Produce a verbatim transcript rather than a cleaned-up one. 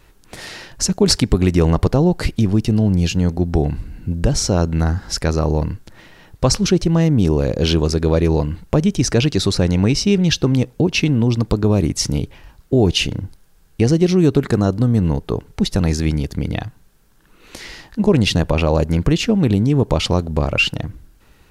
Сокольский поглядел на потолок и вытянул нижнюю губу. «Досадно», — сказал он. «Послушайте, моя милая», — живо заговорил он, — «подите и скажите Сусанне Моисеевне, что мне очень нужно поговорить с ней. Очень. Я задержу ее только на одну минуту. Пусть она извинит меня». Горничная пожала одним плечом и лениво пошла к барышне.